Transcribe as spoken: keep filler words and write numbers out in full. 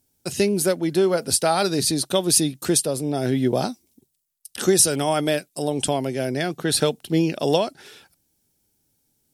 things that we do at the start of this is obviously Chris doesn't know who you are. Chris and I met a long time ago now. Chris helped me a lot.